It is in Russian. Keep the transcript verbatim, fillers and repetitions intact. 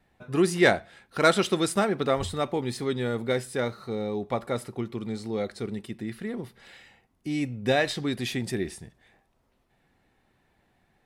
Друзья, хорошо, что вы с нами, потому что, напомню, сегодня в гостях у подкаста «Культурный злой» актер Никита Ефремов. И дальше будет еще интереснее.